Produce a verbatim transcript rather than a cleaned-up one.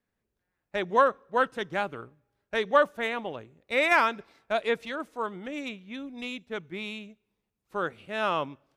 Hey, we're, we're together. Hey, we're family. And uh, if you're for me, you need to be for him